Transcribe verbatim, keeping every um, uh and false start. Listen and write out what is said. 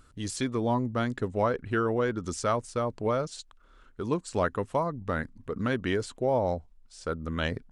You see the long bank of white here away to the south-southwest? It looks like a fog bank, but maybe a squall, said the mate.